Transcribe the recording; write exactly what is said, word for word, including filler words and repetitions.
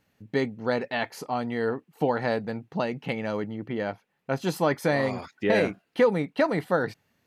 big red X on your forehead than playing Kano in U P F. That's just like saying, oh, yeah. hey, kill me, kill me first.